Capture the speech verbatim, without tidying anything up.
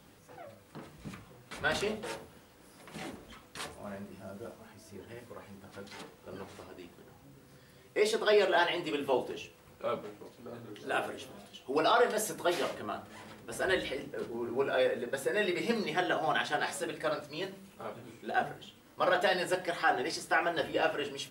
ماشي؟ وانا عندي هذا راح يصير هيك وراح ينتقل للنقطة هذيك. ايش تغير الآن عندي بالفولتج؟ الافرج فولتج. هو الار ام اس تغير كمان، بس انا اللي بس انا اللي بيهمني هلا هون عشان احسب الكرنت مين؟ الافرج. مرة ثانية نذكر حالنا ليش استعملنا في افرج مش